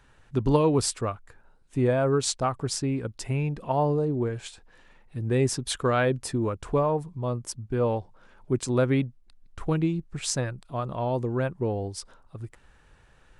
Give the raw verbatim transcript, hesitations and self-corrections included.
The blow was struck. The aristocracy obtained all they wished, and they subscribed to a twelve-months bill which levied twenty percent on all the rent rolls of the